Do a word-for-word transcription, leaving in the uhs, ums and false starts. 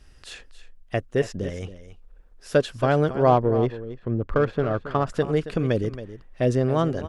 At this day, such violent robberies from the person are constantly committed as in London.